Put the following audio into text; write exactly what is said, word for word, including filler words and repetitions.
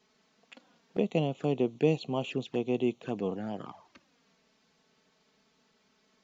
Where can I find the best Mushroom Spaghetti Carbonara?